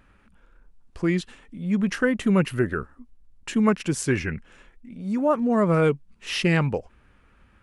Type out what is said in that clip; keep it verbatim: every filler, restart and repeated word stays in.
Please, you betray too much vigor, too much decision. You want more of a shamble.